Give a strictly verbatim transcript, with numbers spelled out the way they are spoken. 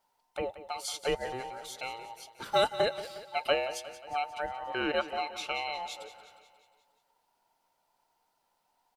Stay stands. I guess my dream changed.